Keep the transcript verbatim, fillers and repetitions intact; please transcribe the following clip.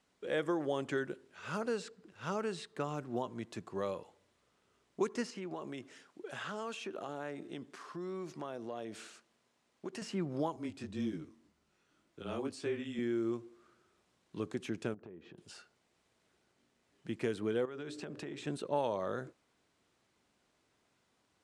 ever wondered, how does, how does God want me to grow? What does he want me, how should I improve my life? What does he want me to do? Then I would say to you, look at your temptations. Because whatever those temptations are,